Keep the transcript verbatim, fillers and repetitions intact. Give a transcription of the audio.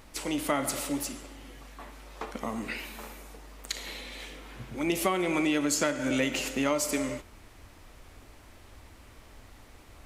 twenty-five to forty. Um, when they found him on the other side of the lake, they asked him,